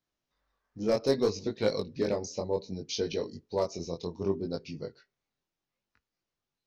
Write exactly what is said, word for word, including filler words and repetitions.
Dlatego zwykle odbieram samotny przedział i płacę za to gruby napiwek.